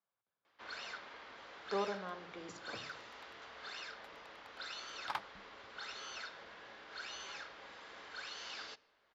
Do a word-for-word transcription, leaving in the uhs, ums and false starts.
Тоже на английском.